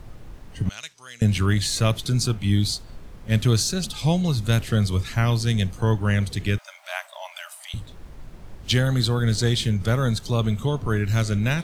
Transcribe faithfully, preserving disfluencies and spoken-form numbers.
traumatic brain injury, substance abuse, and to assist homeless veterans with housing and programs to get them back on their feet. Jeremy's organization, Veterans Club Incorporated, has a natural